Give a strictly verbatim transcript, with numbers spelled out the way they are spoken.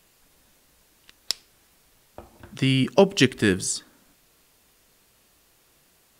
The objectives